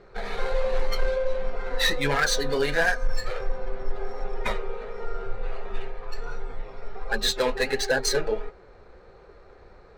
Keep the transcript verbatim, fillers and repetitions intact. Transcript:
You honestly believe that? I just don't think it's that simple.